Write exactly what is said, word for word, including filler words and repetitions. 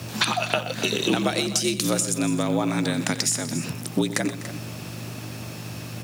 Uh, number eighty-eight verses number one hundred thirty-seven. We can